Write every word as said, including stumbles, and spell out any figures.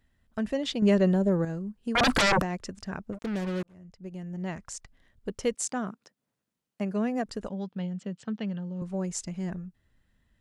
On finishing yet another row, he would have gone back to the top of the meadow again to begin the next, but Tit stopped, and going up to the old man said something in a low voice to him.